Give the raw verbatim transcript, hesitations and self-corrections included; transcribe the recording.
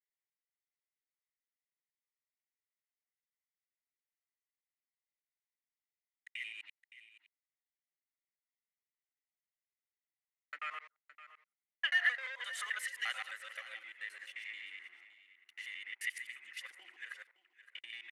Eu sou necessitada de de